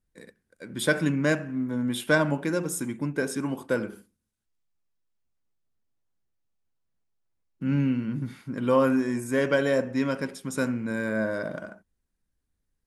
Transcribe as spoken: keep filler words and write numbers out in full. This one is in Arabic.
بشكل ما م- مش فاهمه كده، بس بيكون تأثيره مختلف. امم اللي هو ازاي بقى لي قد ايه ما اكلتش مثلا آه،